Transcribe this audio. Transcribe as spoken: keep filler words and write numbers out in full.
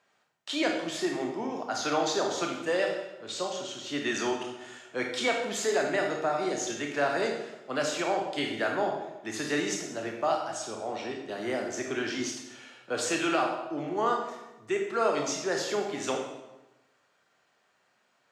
Qui a poussé Montebourg à se lancer en solitaire sans se soucier des autres? Qui a poussé la maire de Paris à se déclarer en assurant qu'évidemment les socialistes n'avaient pas à se ranger derrière les écologistes? Ces deux-là, au moins, déplorent une situation qu'ils ont